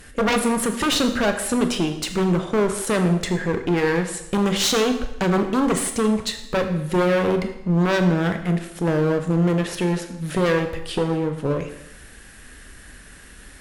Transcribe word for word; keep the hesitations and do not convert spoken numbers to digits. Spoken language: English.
It was in sufficient proximity to bring the whole sermon to her ears in the shape of an indistinct but varied murmur and flow of the minister's very peculiar voice.